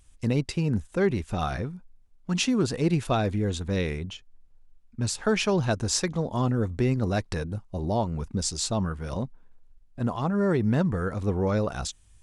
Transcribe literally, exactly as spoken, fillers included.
In eighteen thirty-five, when she was eighty-five years of age, Miss Herschel had the signal honor of being elected, along with Missus Somerville, an honorary member of the Royal Astronomical